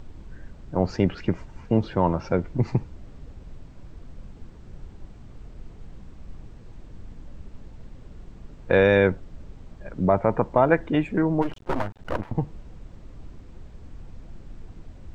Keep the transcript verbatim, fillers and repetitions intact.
É um simples que funciona, sabe? É batata palha, queijo e o molho de tomate, tá bom?